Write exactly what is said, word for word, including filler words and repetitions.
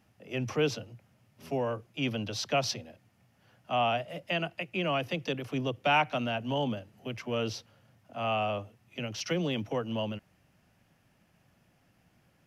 in prison for even discussing it. Uh, and, you know, I think that if we look back on that moment, which was, uh, you know, extremely important moment,